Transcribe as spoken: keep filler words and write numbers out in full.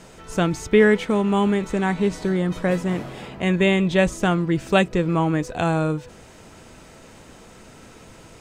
some spiritual moments in our history and present, and then just some reflective moments of